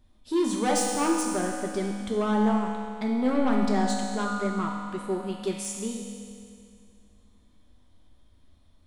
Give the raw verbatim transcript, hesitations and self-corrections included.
He is responsible for them to our Lord, and no one dares to pluck them up before he gives leave.